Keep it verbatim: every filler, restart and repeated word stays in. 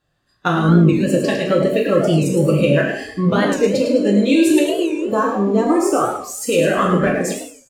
um, because of technical difficulties over here. But in terms of the news meeting, that never stops here on The Breakfast